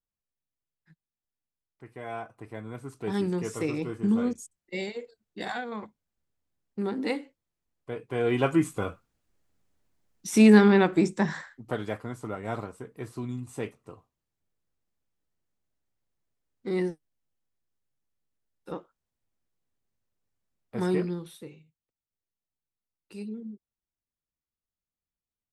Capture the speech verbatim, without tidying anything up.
Te queda, te quedan unas Ay, especies. no ¿Qué otras sé, especies no hay? sé, ya, ¿mandé? Te, te doy la pista, Sí, dame la pista. pero ya con esto lo agarras, ¿eh? Es un insecto. Esto, ¿Es ay, qué? no sé. ¿Qué?